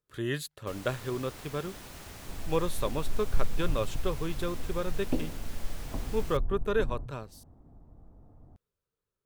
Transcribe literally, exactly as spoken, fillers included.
Fridge ଥଣ୍ଡା ହେଉନଥିବାରୁ ମୋର ସମସ୍ତ ଖାଦ୍ୟ ନଷ୍ଟ ହୋଇଯାଉଥିବାର ଦେଖି ମୁଁ ପ୍ରକୃତରେ ହତାଶ।